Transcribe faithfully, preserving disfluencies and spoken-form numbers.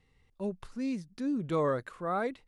"Oh, please do," Dora cried.